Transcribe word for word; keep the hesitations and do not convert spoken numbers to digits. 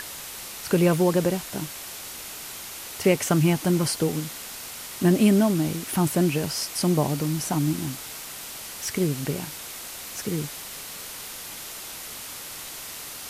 Skulle jag våga berätta? Tveksamheten var stor, men inom mig fanns en röst som bad om sanningen. Skriv, be. Skriv.